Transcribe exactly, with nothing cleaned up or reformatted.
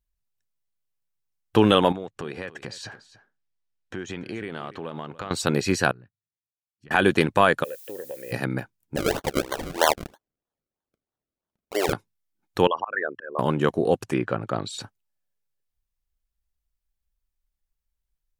Tunnelma muuttui hetkessä. Pyysin Irinaa tulemaan kanssani sisälle ja hälytin paikalle turvamiehemme. Kuule, tuolla harjanteella on joku optiikan kanssa.